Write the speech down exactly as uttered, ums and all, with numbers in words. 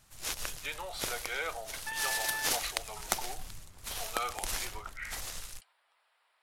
Il dénonce la guerre en publiant dans de planchons locaux. Son œuvre évolue.